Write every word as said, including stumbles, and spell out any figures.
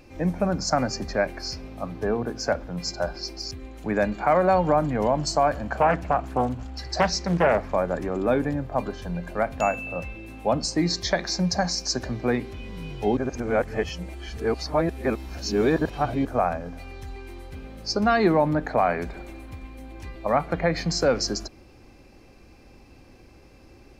Implement sanity checks and build acceptance tests. We then parallel run your on-site and cloud platform to test and verify that you're loading and publishing the correct output. Once these checks and tests are complete, all the application will the cloud. So now you're on the cloud. Our application services